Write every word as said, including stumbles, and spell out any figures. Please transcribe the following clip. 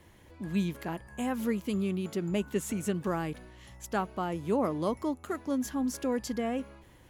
We've got everything you need to make the season bright. Stop by your local Kirkland's Home store today